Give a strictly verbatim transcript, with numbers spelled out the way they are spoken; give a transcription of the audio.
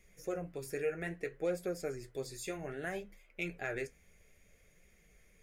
fueron posteriormente puestos a disposición online en Aves.